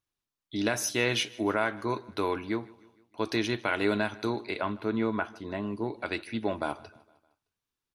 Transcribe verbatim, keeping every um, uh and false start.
Il assiège Urago d'Oglio, protégé par Leonardo et Antonio Martinengo avec huit bombardes.